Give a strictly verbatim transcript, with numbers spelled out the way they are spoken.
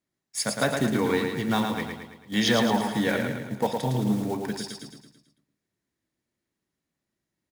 Sa pâte est dorée et marbrée, légèrement friable, comportant de nombreux petits trous.